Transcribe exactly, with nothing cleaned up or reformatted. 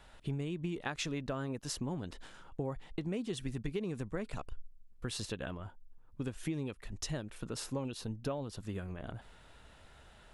He may be actually dying at this moment, or it may just be the beginning of the breakup, persisted Emma, with a feeling of contempt for the slowness and dullness of the young man.